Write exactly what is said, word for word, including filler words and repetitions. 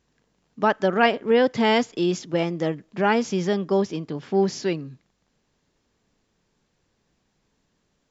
but the right real test is when the dry season goes into full swing